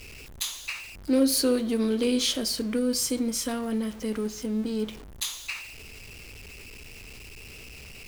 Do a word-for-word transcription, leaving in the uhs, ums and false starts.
Nusu jumlisha sudusi ni sawa na theluthi mbili.